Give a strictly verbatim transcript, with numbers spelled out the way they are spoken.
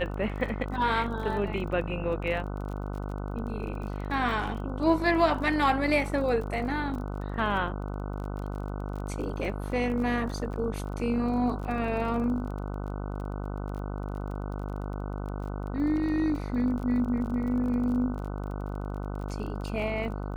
करते हैं हाँ तो हाँ वो राइट डीबगिंग हो गया। ये हाँ वो फिर वो अपन नॉर्मली ऐसा बोलते हैं ना। हाँ ठीक है फिर मैं आपसे पूछती हूँ अम, हम्म, हम्म, हम्म, हम्म, हम्म, ठीक है